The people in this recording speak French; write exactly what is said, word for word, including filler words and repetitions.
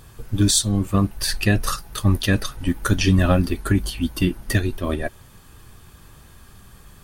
deux cent vingt-quatre trente-quatre du code général des collectivités territoriales.